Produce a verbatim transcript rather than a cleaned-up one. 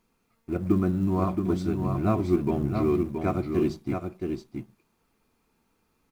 L'abdomen noir possède une large bande jaune caractéristique.